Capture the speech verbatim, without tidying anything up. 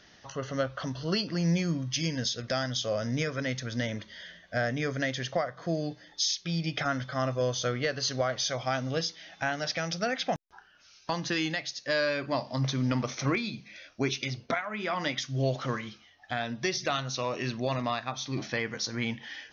were from a completely new genus of dinosaur, and Neovenator was named. Uh, Neovenator is quite a cool, speedy kind of carnivore, so yeah, this is why it's so high on the list. And let's get on to the next one. On to the next, uh, well, on to number three, which is Baryonyx walkeri. And this dinosaur is one of my absolute favourites. I mean,